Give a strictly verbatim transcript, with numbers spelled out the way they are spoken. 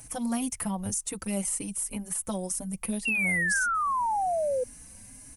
Some latecomers took their seats in the stalls and the curtain rose.